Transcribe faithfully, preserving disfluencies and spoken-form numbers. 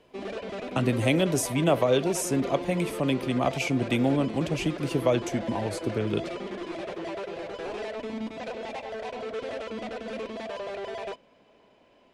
An den Hängen des Wienerwaldes sind abhängig von den klimatischen Bedingungen unterschiedliche Waldtypen ausgebildet.